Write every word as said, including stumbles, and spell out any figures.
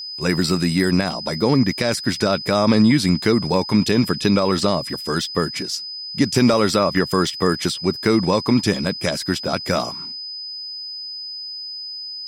Flavors of the year now by going to Caskers dot com and using code welcome ten for ten dollars off your first purchase. Get ten dollars off your first purchase with code welcome ten at Caskers dot com.